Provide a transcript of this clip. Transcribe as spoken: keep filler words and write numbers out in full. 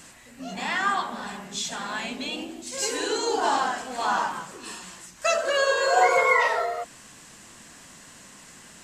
Now I'm chiming two o'clock.